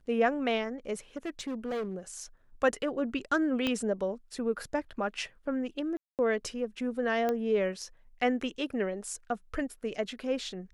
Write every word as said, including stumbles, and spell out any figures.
The young man is hitherto blameless, but it would be unreasonable to expect much from the immaturity of juvenile years and the ignorance of princely education.